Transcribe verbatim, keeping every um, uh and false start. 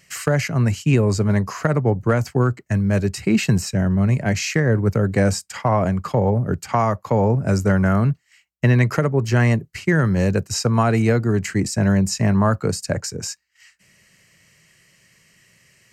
fresh on the heels of an incredible breathwork and meditation ceremony I shared with our guests Ta and Cole, or Ta Cole as they're known, in an incredible giant pyramid at the Samadhi Yoga Retreat Center in San Marcos, Texas.